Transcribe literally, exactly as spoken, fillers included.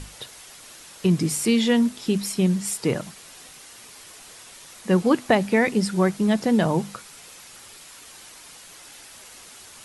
Indecision keeps him still. The woodpecker is working at an oak.